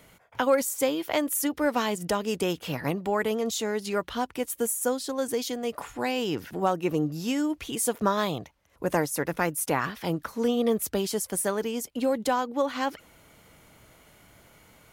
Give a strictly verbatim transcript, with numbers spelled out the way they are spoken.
Our safe and supervised doggy daycare and boarding ensures your pup gets the socialization they crave while giving you peace of mind. With our certified staff and clean and spacious facilities, your dog will have